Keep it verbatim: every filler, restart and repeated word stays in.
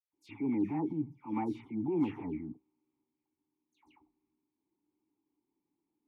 Ciwo mai daɗi amma cikin goma sha biyu.